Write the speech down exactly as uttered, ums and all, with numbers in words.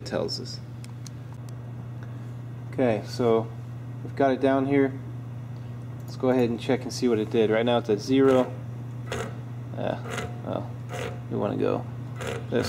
tells us. Okay, so we've got it down here. Let's go ahead and check and see what it did. Right now it's at zero. Uh, well, we want to go this